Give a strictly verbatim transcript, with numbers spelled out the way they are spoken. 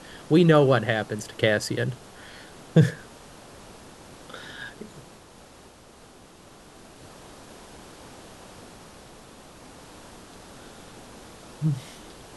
We know what happens to Cassian.